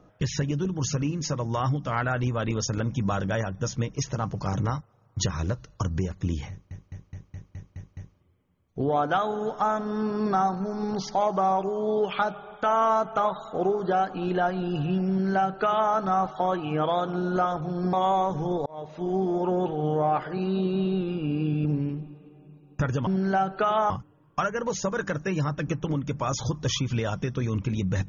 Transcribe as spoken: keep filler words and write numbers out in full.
कि सैयदुल मुरसलीन सल्लल्लाहु तआला अलैहि वसल्लम की बारगाह अक़दस में इस तरह पुकारना जहालत और बेअक्ली है। वलौ अन्नहुम सबरू हत्ता तखरुज इलैहिम लकाना खैरन लहुम अल्लाहु गफूरुर रहीम। तर्जुमा, लका, और अगर वो सब्र करते यहाँ तक कि तुम उनके पास खुद तशरीफ ले आते तो ये उनके लिए बेहतर